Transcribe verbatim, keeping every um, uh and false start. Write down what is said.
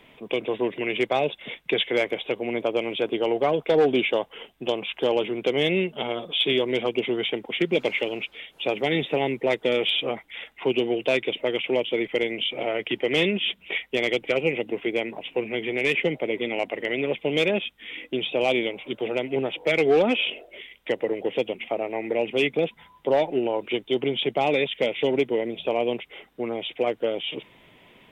tots els grups municipals, que és crear aquesta comunitat energètica local. Què vol dir això? Doncs que l'Ajuntament eh, sigui el més autosuficient possible. Per això doncs, es van instal·lant plaques eh, fotovoltaiques, plaques solars a diferents eh, equipaments, i en aquest cas doncs, aprofitem els fons Next Generation per aquí en l'aparcament de les palmeres, instal·lar-hi, doncs, hi posarem unes pèrgoles que per un costat doncs, faran ombra als vehicles, però l'objectiu principal és que a sobre hi puguem instal·lar doncs, unes plaques